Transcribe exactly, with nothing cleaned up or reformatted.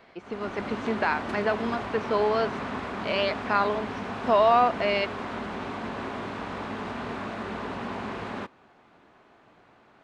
E se você precisar. Mas algumas pessoas é, falam só... É,